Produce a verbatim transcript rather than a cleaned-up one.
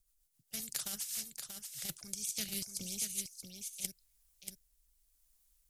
Pencroff, Pencroff, répondit Cyrus Smith, Cyrus Smith,